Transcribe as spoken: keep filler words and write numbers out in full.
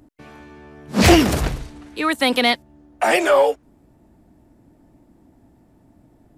You were thinking it. I know.